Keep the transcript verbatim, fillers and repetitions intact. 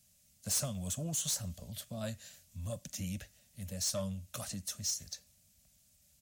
The song was also sampled by Mobb Deep in their song Got It Twisted.